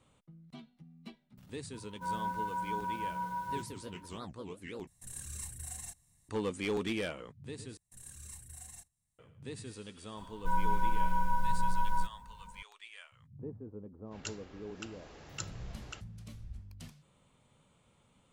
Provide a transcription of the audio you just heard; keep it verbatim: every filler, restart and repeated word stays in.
This is an example of the audio. This is an example of the audio. Pull of the audio. This is This is an example of the audio. This is an example of the audio. This is an example of the audio.